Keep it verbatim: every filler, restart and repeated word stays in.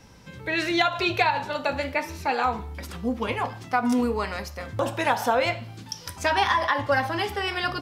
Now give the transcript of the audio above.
Pero si ya pica, solo te acercas salado. Está muy bueno. Está muy bueno este. Oh, espera, ¿sabe? ¿Sabe al, al corazón este de melocotón?